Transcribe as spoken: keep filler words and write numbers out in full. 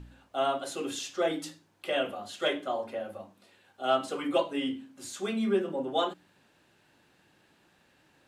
um, a sort of straight kherva, straight tal kherva. Um, so we've got the, the swingy rhythm on the one